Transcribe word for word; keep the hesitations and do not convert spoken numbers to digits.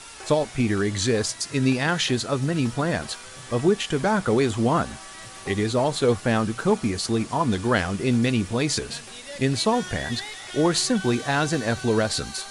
Saltpeter exists in the ashes of many plants, of which tobacco is one. It is also found copiously on the ground in many places, in salt pans, or simply as an efflorescence.